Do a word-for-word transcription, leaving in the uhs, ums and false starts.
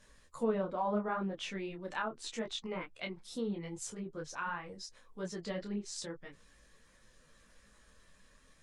Coiled all around the tree, with outstretched neck and keen and sleepless eyes, was a deadly serpent.